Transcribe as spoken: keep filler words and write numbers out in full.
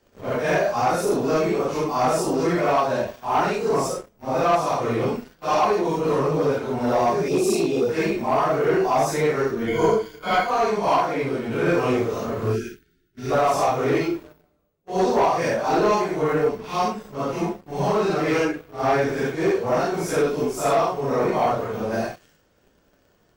அரசு உதவி மற்றும் அரசு உதவி பெறாத அனைத்து மதராசாக்களிலும் காலை வகுப்பு தொடங்குவதற்கு முன்னதாக தேசிய கீதத்தை மாணவர்கள் ஆசிரியர்கள் உள்ளிட்டோர் கட்டாயம் பாட வேண்டும் என்று வலியுறுத்தப்பட்டுள்ளது. மதராசாக்களில் பொதுவாக அல்லாஹ்வின் புகழும் ஹம்த் மற்றும் முஹம்மது நபிகள் நாயகத்திற்கு வணக்கம் செலுத்தும் சலாம் போன்றவை பாடப்பட்டுள்ளன.